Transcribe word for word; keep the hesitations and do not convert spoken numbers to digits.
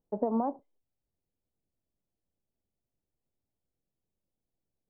चम्मच।